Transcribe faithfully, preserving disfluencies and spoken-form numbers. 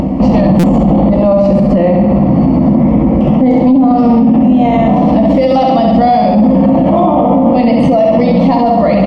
You know, it's just to take me home. Yeah. I feel like my drone when it's like recalibrated.